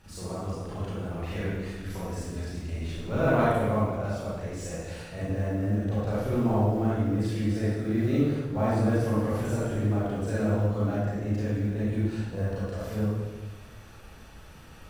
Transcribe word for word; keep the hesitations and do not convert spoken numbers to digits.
So what was the point of them appearing before this investigation? Whether right or wrong, but that's what they said. And then Doctor Filma, woman in ministry, says, good evening, wise words from Professor Tuli Madonsela, who conducted the interview. Thank you, uh, Doctor Phil.